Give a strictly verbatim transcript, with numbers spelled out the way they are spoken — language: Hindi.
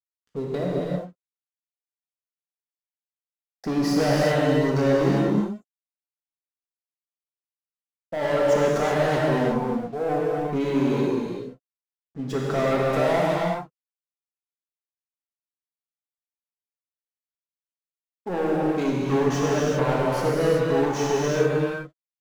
ठीक है। तीसरा है मुदरी और चौथा है जकार्ता ओके दो शहर भारत से है, दो शहर